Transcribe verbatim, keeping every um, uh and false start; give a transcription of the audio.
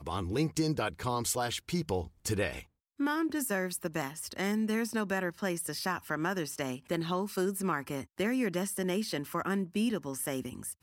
on linkedin.com slash people today. Mom deserves the best, and there's no better place to shop for Mother's Day than Whole Foods Market. They're your destination for unbeatable savings.